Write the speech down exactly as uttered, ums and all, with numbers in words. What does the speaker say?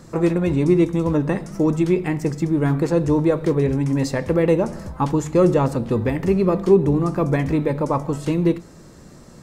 Variant में ये भी देखने को मिलता है four G B and six G B RAM के साथ, जो भी आपके बजट रेंज में सेट बैठेगा आप उसके और जा सकते हो। बैटरी की बात करूँ, दोनों का बैटरी बैकअप आपको सेम देख